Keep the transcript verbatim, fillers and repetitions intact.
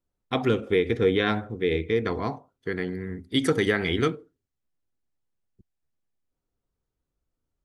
áp lực về cái thời gian, về cái đầu óc, cho nên ít có thời gian nghỉ lắm.